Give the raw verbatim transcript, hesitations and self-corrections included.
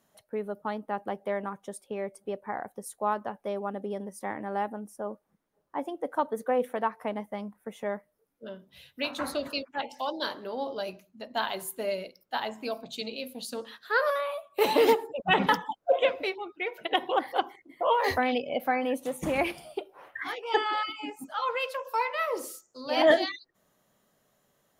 to prove a point that like they're not just here to be a part of the squad, that they want to be in the starting eleven. So I think the cup is great for that kind of thing, for sure. Yeah. Rachel, Sophie, in fact, on that note, like that, that is the that is the opportunity for so hi. Look at people grouping Fernie, Fernie's just here. Hi guys. Oh, Rachel Furness, legend. Yeah.